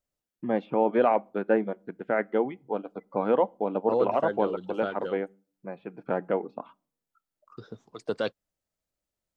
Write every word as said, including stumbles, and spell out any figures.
ماشي، هو بيلعب دايما في الدفاع الجوي ولا في القاهرة ولا برج هو الدفاع العرب ولا الجوي، الكلية الدفاع الجوي. الحربية؟ ماشي، الدفاع الجوي صح. قلت اتاكد.